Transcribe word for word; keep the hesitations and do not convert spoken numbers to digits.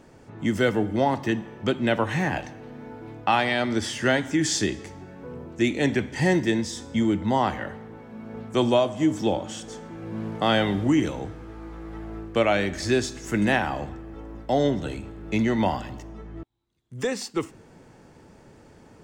you've ever wanted but never had. I am the strength you seek, the independence you admire, the love you've lost. I am real, but I exist for now only in your mind. This the